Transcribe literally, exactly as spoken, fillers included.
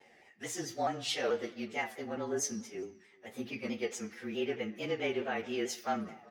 This is one show that you definitely want to listen to. I think you're going to get some creative and innovative ideas from that.